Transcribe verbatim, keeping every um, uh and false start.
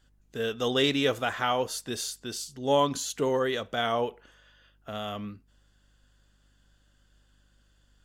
the the lady of the house. This this long story about um,